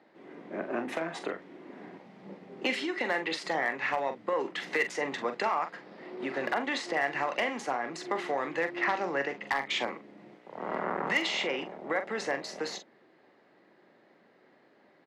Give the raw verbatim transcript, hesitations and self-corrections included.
And faster. If you can understand how a boat fits into a dock, you can understand how enzymes perform their catalytic action. This shape represents the